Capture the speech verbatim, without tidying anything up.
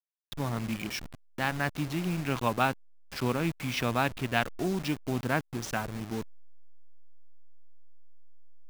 با هم دیگه شد. در نتیجه این رقابت شورای پیشاور که در اوج قدرت به سر می‌برد